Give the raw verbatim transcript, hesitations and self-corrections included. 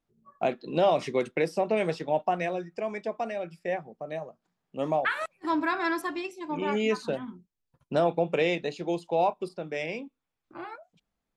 Não, chegou de pressão também, mas chegou uma panela, literalmente uma panela de ferro, uma panela, normal. Ah, você comprou? Mas eu não sabia que você tinha comprado. Isso. Não, não comprei. Daí chegou os copos também. Hum.